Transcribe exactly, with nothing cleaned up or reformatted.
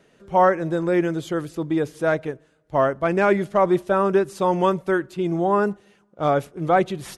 part, and then later in the service there'll be a second part. By now you've probably found it, Psalm one thirteen one. Uh, I invite you to